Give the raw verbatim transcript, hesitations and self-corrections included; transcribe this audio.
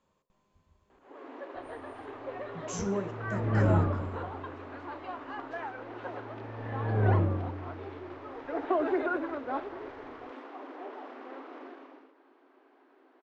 Джой, так как?